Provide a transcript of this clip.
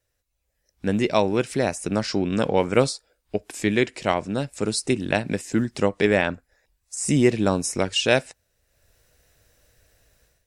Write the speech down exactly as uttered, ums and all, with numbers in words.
Men de aller fleste nasjonene over oss oppfyller kravene for å stille med full tropp i V M, sier landslagssjef